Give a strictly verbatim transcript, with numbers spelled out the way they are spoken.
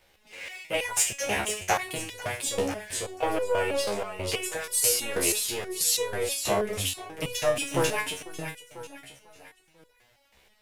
They have to cast back into Quetzal. Otherwise, otherwise, it's got serious, serious, serious problems in terms of protective, protective, protective.